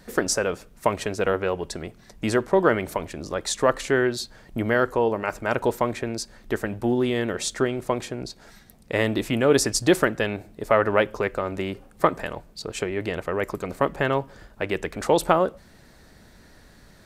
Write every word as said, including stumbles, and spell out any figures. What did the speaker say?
different set of functions that are available to me. These are programming functions like structures, numerical or mathematical functions, different Boolean or string functions. And if you notice, it's different than if I were to right-click on the front panel. So I'll show you again. If I right-click on the front panel, I get the controls palette.